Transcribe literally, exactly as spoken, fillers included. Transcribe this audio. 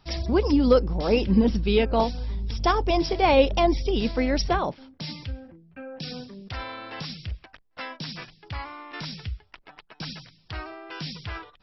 Wouldn't you look great in this vehicle? Stop in today and see for yourself.